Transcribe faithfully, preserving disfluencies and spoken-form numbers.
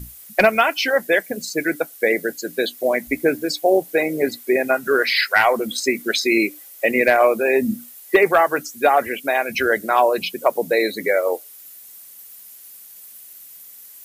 And I'm not sure if they're considered the favorites at this point, because this whole thing has been under a shroud of secrecy. And, you know, the Dave Roberts, the Dodgers manager, acknowledged a couple days ago